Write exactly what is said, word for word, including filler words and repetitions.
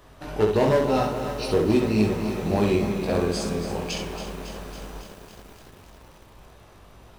od onoga što vidim mojim telesnim očima.